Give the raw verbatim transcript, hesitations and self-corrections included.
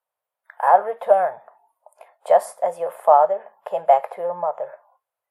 I'll return, just as your father came back to your mother.